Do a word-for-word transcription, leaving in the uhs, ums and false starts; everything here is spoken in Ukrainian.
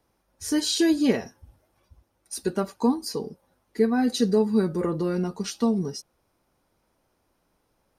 — Се що є? — спитав консул, киваючи довгою бородою на коштовності.